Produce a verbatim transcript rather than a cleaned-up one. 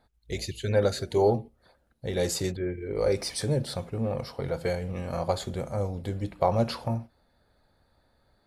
exceptionnel à sept euros. Il a essayé de... ouais, exceptionnel, tout simplement. Je crois qu'il a fait une- un ratio de un ou deux buts par match, je crois.